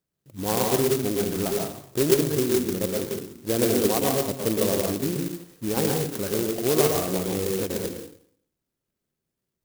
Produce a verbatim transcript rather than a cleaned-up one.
மாபெரும் பொங்கல் விழா பெண்கள் நடந்தது. ஜனவரி மாதம் பத்தொன்பதாம் தேதி ஞாயிற்றுக்கிழமை கோலாகலமாக நடைபெற்றது.